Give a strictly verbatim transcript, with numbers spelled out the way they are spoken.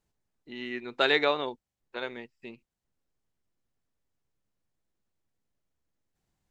E não tá legal, não. Sinceramente, sim.